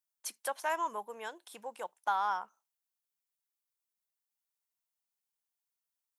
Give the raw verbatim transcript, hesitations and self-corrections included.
직접 삶아 먹으면 기복이 없다.